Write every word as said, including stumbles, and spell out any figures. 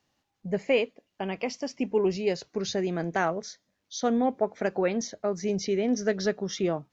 De fet, en aquestes tipologies procedimentals són molt poc freqüents els incidents d'execució.